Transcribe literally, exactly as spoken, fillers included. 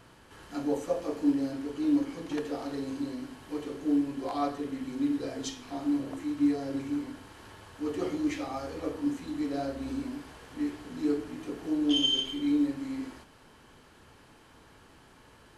أن وفقكم لأن تقيموا الحجة عليهم وتكونوا دعاة لدين الله سبحانه في ديارهم وتحيوا شعائركم في بلادهم لتكونوا مذكرين